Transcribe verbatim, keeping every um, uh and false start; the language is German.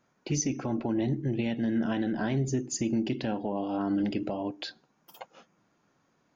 Diese Komponenten werden in einen einsitzigen Gitterrohrrahmen gebaut.